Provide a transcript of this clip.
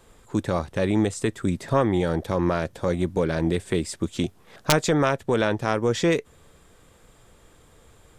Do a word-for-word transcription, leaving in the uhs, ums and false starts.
کوتاه‌تری مثل توییت ها میان تا متن‌های بلند فیسبوکی. هرچه متن بلندتر باشه